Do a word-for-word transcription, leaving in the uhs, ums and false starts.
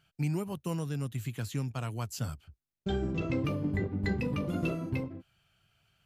Mi nuevo tono de notificación para WhatsApp.